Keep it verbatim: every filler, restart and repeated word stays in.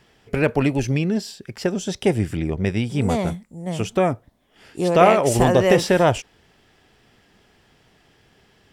Πριν από λίγους μήνες εξέδωσες και βιβλίο με διηγήματα. Ναι, ναι. Σωστά. Η Στα ογδόντα τέσσερα σου.